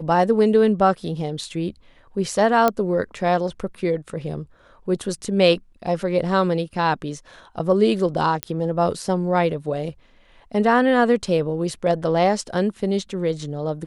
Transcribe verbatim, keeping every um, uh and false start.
By the window in Buckingham Street, we set out the work Traddles procured for him, which was to make, I forget how many copies, of a legal document about some right-of-way, and on another table we spread the last unfinished original of the